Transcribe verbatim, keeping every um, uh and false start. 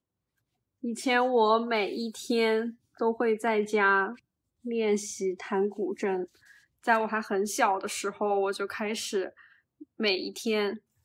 以前我每一天都会在家练习弹古筝，在我还很小的时候，我就开始每一天